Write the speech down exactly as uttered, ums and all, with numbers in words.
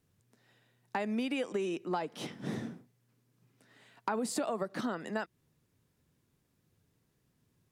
I immediately, like, I was so overcome. And that